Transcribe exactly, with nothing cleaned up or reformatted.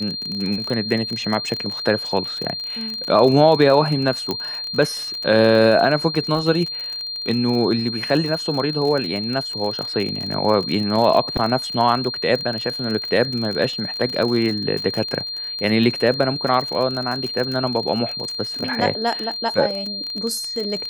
ممكن الدنيا تمشي معاه بشكل مختلف خالص يعني، مم. او هو بيوهم نفسه. بس آه انا في وجهة نظري انه اللي بيخلي نفسه مريض هو ال- يعني نفسه هو شخصيا، يعني هو يعني هو اقنع نفسه ان هو عنده اكتئاب. انا شايف ان الاكتئاب ما يبقاش محتاج قوي الدكاترة. يعني الاكتئاب انا ممكن اعرف اه ان انا عندي اكتئاب ان انا ببقى محبط بس في لا الحياة. لا لا لا ف يعني بص، الاكتئاب